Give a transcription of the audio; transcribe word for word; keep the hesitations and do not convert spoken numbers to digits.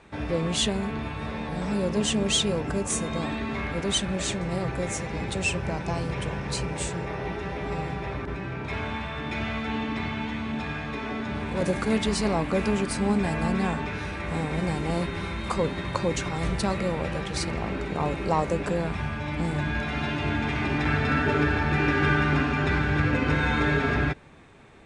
人生，然后有的时候是有歌词的，有的时候是没有歌词的，就是表达一种情绪。嗯，我的歌这些老歌都是从我奶奶那儿，嗯，我奶奶口口传教给我的这些老老老的歌，嗯。